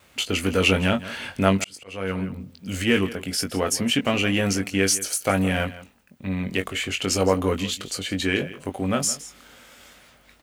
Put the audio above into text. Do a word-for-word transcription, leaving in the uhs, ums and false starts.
czy też wydarzenia nam przysparzają wielu takich sytuacji. Myśli pan, że język jest w stanie jakoś jeszcze załagodzić to, co się dzieje wokół nas?